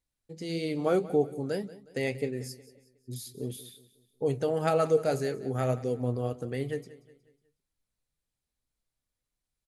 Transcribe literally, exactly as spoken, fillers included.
A gente moe o coco, né? Tem aqueles. Os, os- Ou então o ralador caseiro, o ralador manual também, gente.